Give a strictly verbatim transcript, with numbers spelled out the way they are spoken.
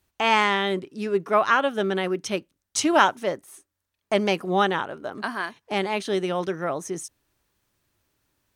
and you would grow out of them, and I would take two outfits and make one out of them. Uh-huh. And actually, the older girls used